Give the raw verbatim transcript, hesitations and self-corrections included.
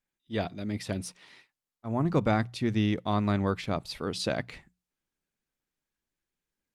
Yeah, that makes sense. I want to go back to the online workshops for a sec.